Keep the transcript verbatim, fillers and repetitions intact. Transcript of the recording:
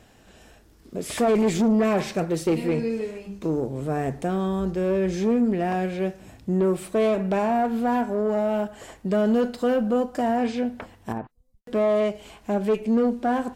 Ça et les jumelages, quand c'est fait. Oui, oui, oui. Pour vingt ans de jumelage, nos frères bavarois, dans notre bocage, à paix avec nos partenaires.